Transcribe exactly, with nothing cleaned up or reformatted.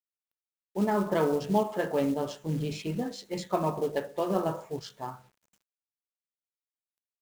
Un altre ús molt freqüent dels fungicides és com a protector de la fusta.